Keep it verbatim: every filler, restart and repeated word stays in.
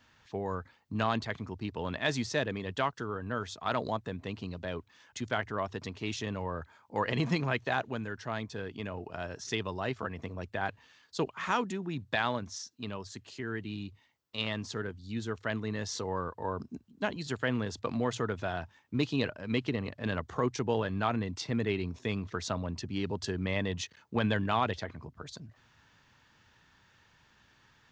for non-technical people. And as you said, I mean, a doctor or a nurse, I don't want them thinking about two-factor authentication or or anything like that when they're trying to, you know, uh, save a life or anything like that. So how do we balance, you know, security and sort of user friendliness, or or not user friendliness, but more sort of uh, making it make it an, an approachable and not an intimidating thing for someone to be able to manage when they're not a technical person?